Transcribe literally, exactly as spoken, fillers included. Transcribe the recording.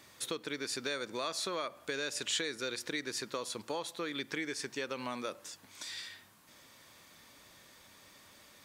sto trideset devet glasova, pedeset šest zarez trideset osam posto ili trideset jedan mandat.